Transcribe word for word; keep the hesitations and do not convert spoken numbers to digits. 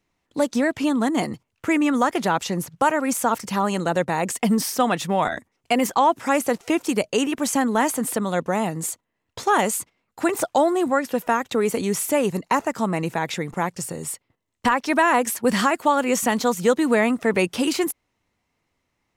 Like European linen, premium luggage options, buttery soft Italian leather bags, and so much more. And is all priced at fifty to eighty percent less than similar brands. Plus, Quince only works with factories that use safe and ethical manufacturing practices. Pack your bags with high-quality essentials you'll be wearing for vacations.